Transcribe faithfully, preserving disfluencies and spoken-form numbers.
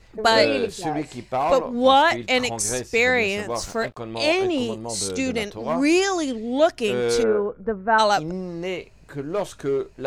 But, euh, celui qui parle, but what an experience for any student really looking euh, to develop. Il n'est que lorsque